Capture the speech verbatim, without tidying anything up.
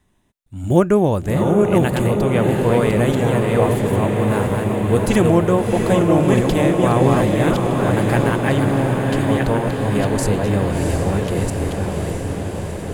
Mundu wothe ena kihoto gya gukorwo e raia wa bũrũri mũnana. Gũtirĩ mũndũ ũkaimwo mweke wa ũraiya ona kana aimwo kĩhoto gĩa gũcenjia ũraiya wake.